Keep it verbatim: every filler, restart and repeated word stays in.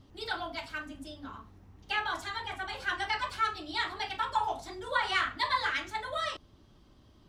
นี่ตกลงแกทำจริงๆเหรอแกบอกฉันว่าแกจะไม่ทำแล้วแกก็ทำอย่างนี้อ่ะทำไมแกต้องโกหกฉันด้วยอ่ะนั่นมันหลานฉันด้วย